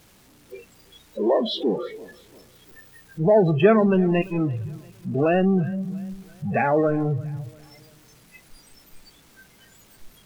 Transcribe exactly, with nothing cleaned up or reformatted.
A love story. It involves a gentleman named Glenn Dowling